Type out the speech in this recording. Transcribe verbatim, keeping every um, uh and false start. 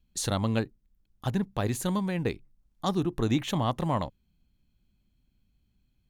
ശ്രമങ്ങൾ, അതിന് പരിശ്രമം വേണ്ടേ? അതൊരു പ്രതീക്ഷ മാത്രമാണോ?